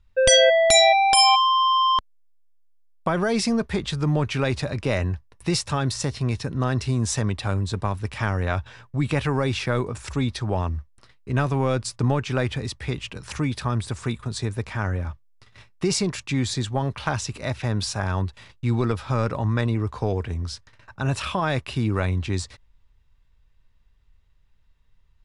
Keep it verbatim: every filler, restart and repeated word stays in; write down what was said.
By raising the pitch of the modulator again, this time setting it at nineteen semitones above the carrier, we get a ratio of three to one. In other words, the modulator is pitched at three times the frequency of the carrier. This introduces one classic F M sound you will have heard on many recordings, and at higher key ranges